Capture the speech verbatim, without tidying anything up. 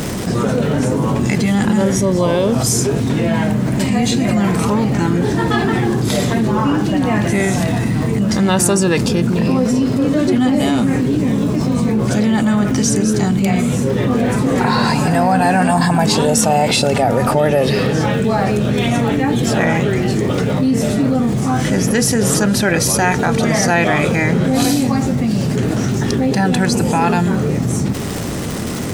I do not know. Are those the loaves? I usually can unfold them. Unless those are the kidneys. I do not know. I do not know what this is down here. Oh, you know what? I don't know how much of this I actually got recorded. Sorry. Because this is some sort of sack off to the side right here. Down towards the bottom.